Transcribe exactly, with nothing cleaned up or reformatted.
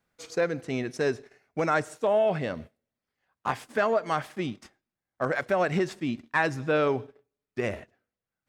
seventeen, it says, when I saw him, I fell at my feet, or I fell at his feet as though dead.